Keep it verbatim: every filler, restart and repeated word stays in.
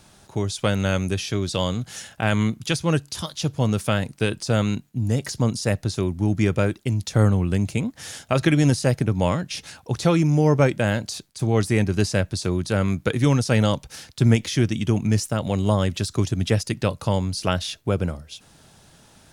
Of course, when um, this show's on. Um, just want to touch upon the fact that um, next month's episode will be about internal linking. That's going to be on the second of March. I'll tell you more about that towards the end of this episode. Um, but if you want to sign up to make sure that you don't miss that one live, just go to majestic dot com slash webinars.